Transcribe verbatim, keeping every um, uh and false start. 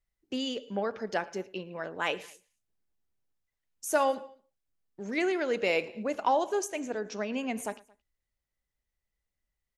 be more productive in your life. So really, really big with all of those things that are draining and sucking